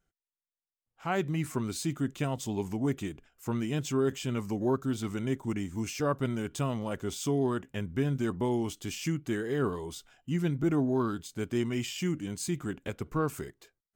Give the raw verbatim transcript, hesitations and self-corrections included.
Hide me from the secret counsel of the wicked, from the insurrection of the workers of iniquity, who sharpen their tongue like a sword and bend their bows to shoot their arrows, even bitter words that they may shoot in secret at the perfect.